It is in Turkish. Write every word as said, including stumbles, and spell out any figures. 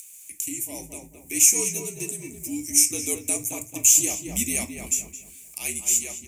Keyif aldım. beşi oynadım dedim. Bu üç ile dörtten farklı bir şey yap. biri yapmış. Aynı kişi yapmış.